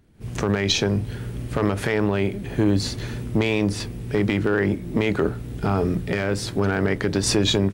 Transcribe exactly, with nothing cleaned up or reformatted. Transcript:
information from a family whose means may be very meager, um, as when I make a decision